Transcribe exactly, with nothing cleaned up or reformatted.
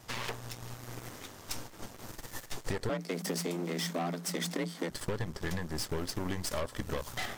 Der deutlichste zu sehende schwarze Strich wird vor dem Trennen des Wolfsrudlings aufgebrochen.